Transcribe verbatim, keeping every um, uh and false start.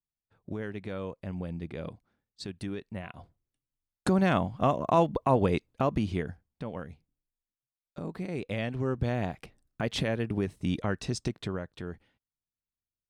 where to go and when to go. So do it now. Go now. I'll I'll I'll wait. I'll be here. Don't worry. Okay, and we're back. I chatted with the artistic director